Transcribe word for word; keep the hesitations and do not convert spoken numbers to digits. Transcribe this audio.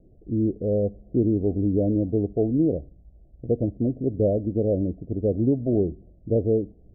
и э, в сфере его влияния было полмира. В этом смысле, да, генеральный секретарь любой, даже